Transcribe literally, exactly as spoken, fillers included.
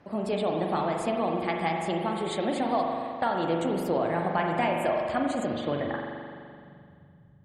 有空接受我们的访问，先跟我们谈谈警方是什么时候到你的住所，然后把你带走，他们是怎么说的呢？